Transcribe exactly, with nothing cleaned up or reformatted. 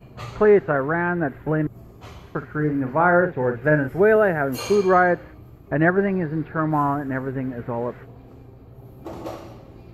Clearly it's Iran that's blamed for creating the virus, or it's Venezuela having food riots, and everything is in turmoil and everything is all up.